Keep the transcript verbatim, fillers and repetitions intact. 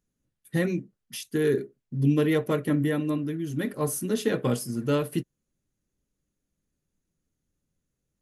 Hem işte bunları yaparken bir yandan da yüzmek aslında şey yapar sizi daha fit